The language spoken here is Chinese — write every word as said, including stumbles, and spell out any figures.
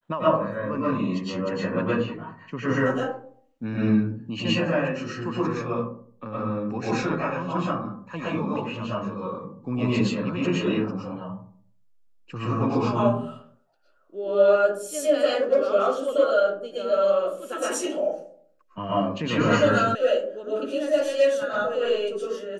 那我问你几几个问题吧，就是，嗯，你现在就是做这个呃博士的大概方向呢，它有没有偏向这个工业界呢？因为这个学业怎么说呢？就是如果说，哦，我现在我主要是做的那个复杂系统。啊，这个是。然后呢，对，我们平时在实验室呢，会就是